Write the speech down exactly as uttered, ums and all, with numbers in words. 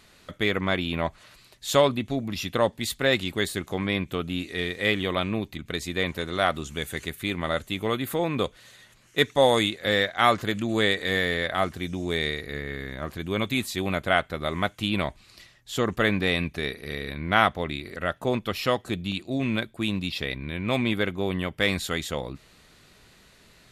per Marino. Soldi pubblici, troppi sprechi, questo è il commento di eh, Elio Lannutti, il presidente dell'Adusbef, che firma l'articolo di fondo. E poi eh, altre due, eh, altri due, eh, altre due notizie, una tratta dal Mattino, sorprendente, eh, Napoli, racconto shock di un quindicenne, non mi vergogno, penso ai soldi.